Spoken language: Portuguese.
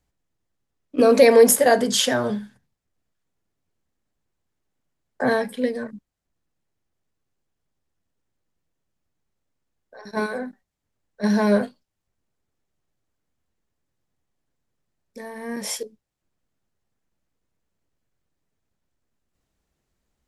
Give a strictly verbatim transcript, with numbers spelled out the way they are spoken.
Não tem muita estrada de chão. Ah, que legal. Aham, aham. Ah, sim.